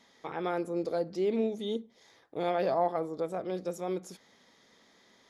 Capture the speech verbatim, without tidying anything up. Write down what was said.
einmal in so 'n drei D-Movie und da war ich auch also, das hat mich das war mir zu